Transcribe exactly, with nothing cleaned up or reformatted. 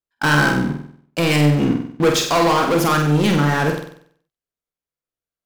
um, and which a lot was on me and my attitude.